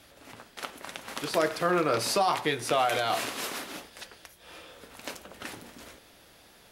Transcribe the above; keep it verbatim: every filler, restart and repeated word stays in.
Just like turning a sock inside out.